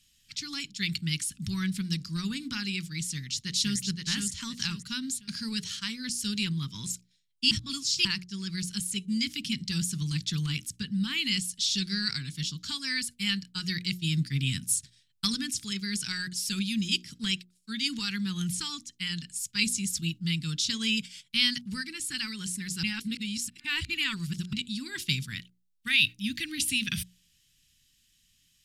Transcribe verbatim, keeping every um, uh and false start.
Electrolyte drink mix born from the growing body of research that shows the best health outcomes occur with higher sodium levels. Each pack delivers a significant dose of electrolytes, but minus sugar, artificial colors, and other iffy ingredients. Element's flavors are so unique, like fruity watermelon salt and spicy sweet mango chili, and we're going to set our listeners up your favorite. Right, you can receive a